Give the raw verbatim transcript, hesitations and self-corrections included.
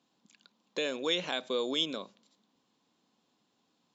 Then we have a winner.